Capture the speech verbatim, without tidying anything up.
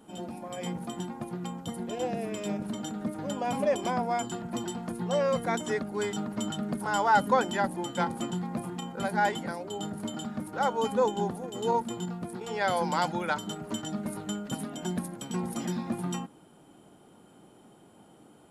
Umamle mawa no kasekwe mawa konja kuka laga yanwo labo do wo wo iya o mabula